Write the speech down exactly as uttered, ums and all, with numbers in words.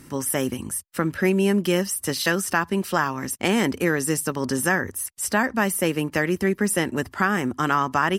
Full savings. From premium gifts to show-stopping flowers and irresistible desserts, start by saving thirty-three percent with Prime on all body